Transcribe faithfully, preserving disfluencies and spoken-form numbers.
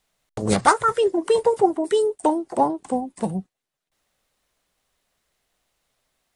We are bang bang bing boom bing boom boom boom bing boom boom boom boom.